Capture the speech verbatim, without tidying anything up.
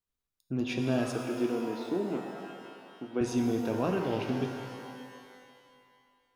Начиная с определенной суммы, ввозимые товары должны быть